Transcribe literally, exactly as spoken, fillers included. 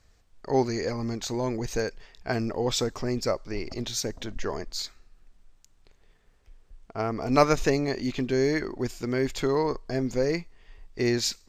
all the elements along with it, and also cleans up the intersected joints. Um, another thing that you can do with the Move tool, M V, is